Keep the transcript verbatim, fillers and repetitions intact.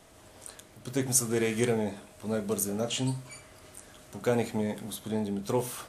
Опитахме се да реагираме по най-бързия начин. Поканихме господин Димитров